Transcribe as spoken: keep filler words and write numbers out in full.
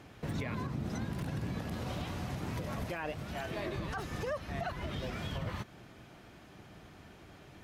Yeah. Got it. Got it.